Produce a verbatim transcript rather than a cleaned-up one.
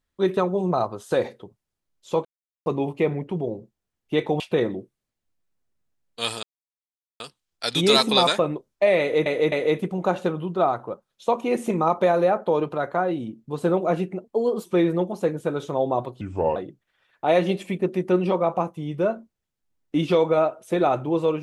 Ele tem alguns mapas, certo. Só que tem um mapa novo que é muito bom, que é Castelo. Aham. É do E esse Drácula, né? mapa no- é, é, é, é tipo um castelo do Drácula. Só que esse mapa é aleatório pra cair. Você não, a gente, os players não conseguem selecionar o mapa que E vai. vai. Aí a gente fica tentando jogar a partida e joga, sei lá, duas horas